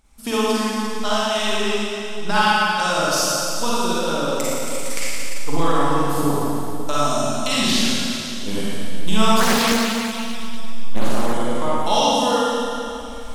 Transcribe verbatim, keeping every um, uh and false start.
Filtering, unedited, not us. What's the uh, the word I'm looking for? Uh, industry. Yeah. You know what I'm saying?